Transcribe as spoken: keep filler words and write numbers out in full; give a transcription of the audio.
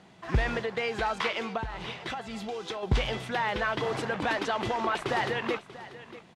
Remember the days I was getting by, Cuzzy's wardrobe getting fly. Now I go to the bank, jump on my stat. Look,